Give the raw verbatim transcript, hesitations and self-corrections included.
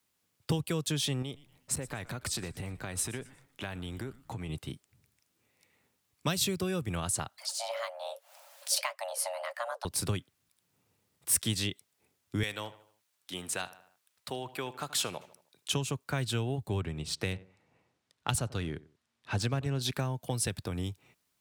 東京を中心に世界各地で展開するランニングコミュニティ。毎週土曜日の朝しちじはんに近くに住む仲間と集い、築地、上野、銀座、東京各所の朝食会場をゴールにして、朝という始まりの時間をコンセプトに